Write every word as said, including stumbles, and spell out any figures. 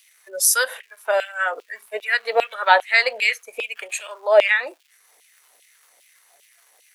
من الصفر. فالفيديوهات دي برضه هبعتها لك، جايز تفيدك ان شاء الله يعني.